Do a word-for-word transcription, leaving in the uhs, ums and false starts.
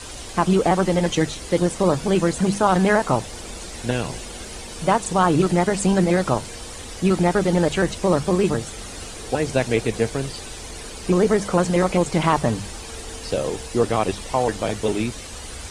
Have you ever been in a church that was full of believers who saw a miracle? No. That's why you've never seen a miracle. You've never been in a church full of believers. Why does that make a difference? Believers cause miracles to happen. So, your God is powered by belief?